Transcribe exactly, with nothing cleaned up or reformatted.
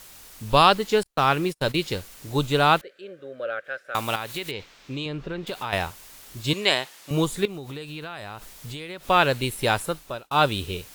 बाद इच सतारमीं सदी च गुजरात हिंदू मराठा सामराज्य दे नियंत्रण च आया, जि'न्नै मुस्लिम मुगलें गी र्हाया जेह्‌ड़े भारत दी सियासत पर हावी हे।